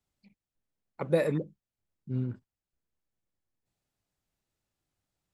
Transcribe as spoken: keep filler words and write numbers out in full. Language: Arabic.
ب- م-